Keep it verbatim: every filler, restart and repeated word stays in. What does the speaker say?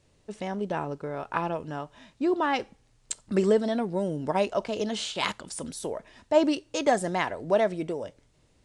Family Dollar, girl. I don't know. You might be living in a room, right? Okay, in a shack of some sort. Baby, it doesn't matter. Whatever you're doing.